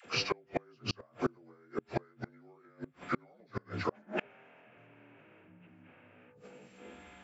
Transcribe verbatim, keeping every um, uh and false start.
still plays exactly the way it played when you were in your normal training.